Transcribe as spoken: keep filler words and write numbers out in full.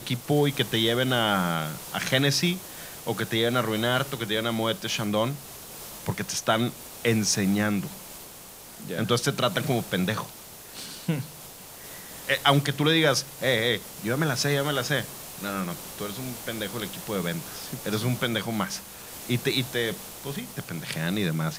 equipo y que te lleven a, a Genesis, o que te lleven a Ruinart, o que te lleven a Moet Chandon, porque te están enseñando. Yeah. Entonces te tratan como pendejo. eh, aunque tú le digas, eh, eh, yo ya me la sé, ya me la sé. No, no, no. Tú eres un pendejo del equipo de ventas. Sí. Eres un pendejo más. Y te, y te, pues sí, te pendejean y demás.